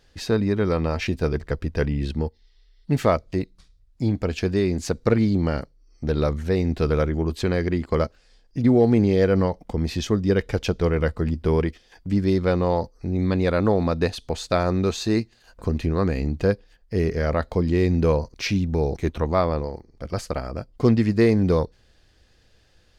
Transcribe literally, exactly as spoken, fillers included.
risalire alla nascita del capitalismo. Infatti, in precedenza, prima dell'avvento della rivoluzione agricola, gli uomini erano, come si suol dire, cacciatori e raccoglitori, vivevano in maniera nomade, spostandosi continuamente e raccogliendo cibo che trovavano per la strada, condividendo